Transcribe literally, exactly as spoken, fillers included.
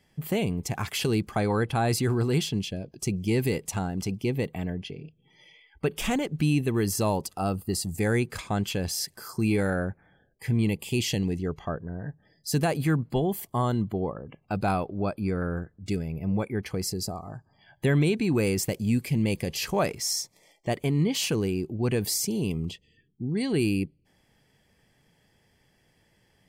thing to actually prioritize your relationship, to give it time, to give it energy. But can it be the result of this very conscious, clear communication with your partner so that you're both on board about what you're doing and what your choices are? There may be ways that you can make a choice that initially would have seemed really